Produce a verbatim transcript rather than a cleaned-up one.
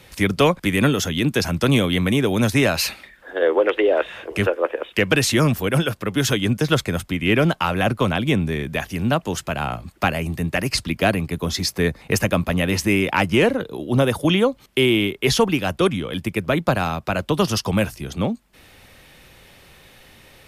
Cierto, pidieron los oyentes. Antonio, bienvenido, buenos días. Eh, buenos días, muchas gracias. Qué presión, fueron los propios oyentes los que nos pidieron hablar con alguien de, de Hacienda pues para, para intentar explicar en qué consiste esta campaña. Desde ayer, uno de julio, eh, es obligatorio el Ticket Buy para, para todos los comercios, ¿no?